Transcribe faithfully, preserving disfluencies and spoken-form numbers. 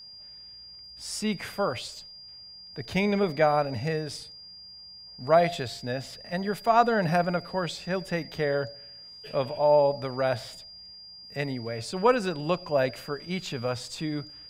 Seek first the kingdom of God and his righteousness, and your Father in heaven, of course, he'll take care of all the rest anyway. So what does it look like for each of us to